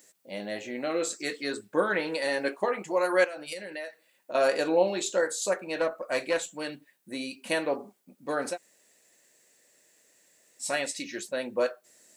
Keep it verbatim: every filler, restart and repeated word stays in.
And as you notice, it is burning, and according to what I read on the internet, uh, it'll only start sucking it up, I guess, when the candle burns out. Science teacher's thing, but